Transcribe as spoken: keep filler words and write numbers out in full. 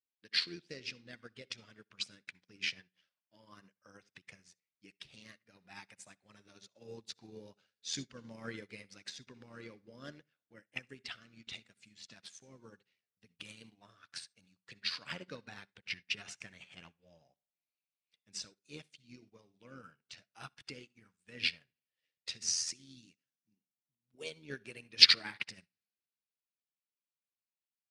The truth is you'll never get to one hundred percent completion on Earth because you can't go back. It's like one of those old school Super Mario games, like Super Mario one, where every time you take a few steps forward, the game locks and you can try to go back, but you're just going to hit a wall. And so if you will learn to update your vision, to see when you're getting distracted,